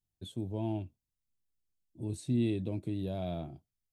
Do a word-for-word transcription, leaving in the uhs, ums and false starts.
Souvent aussi, donc il y a